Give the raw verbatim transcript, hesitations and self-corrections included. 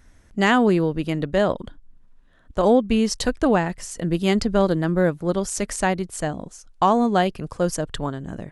Now we will begin to build. The old bees took the wax and began to build a number of little six-sided cells, all alike and close up to one another.